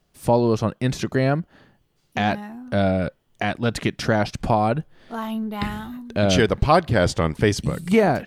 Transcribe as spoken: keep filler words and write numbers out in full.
follow us on Instagram at yeah. uh, at Let's Get Trashed Pod. Lying down. Uh, Share the podcast on Facebook. Yeah,